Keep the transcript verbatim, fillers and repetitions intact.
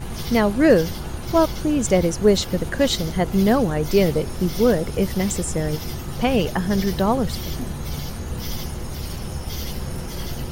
Now Ruth, while pleased at his wish for the cushion, had no idea that he would, if necessary, pay a hundred dollars for them.